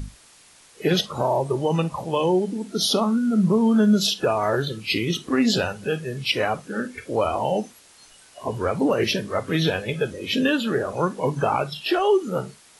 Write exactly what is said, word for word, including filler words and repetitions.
is called The Woman Clothed with the Sun, the Moon, and the Stars, and she's presented in chapter twelve of Revelation, representing the nation Israel, or, or God's chosen.